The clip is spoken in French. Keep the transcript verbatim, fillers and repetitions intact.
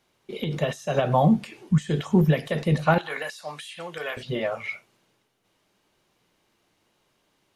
est à Salamanque, où se trouve la cathédrale de l'Assomption de la Vierge.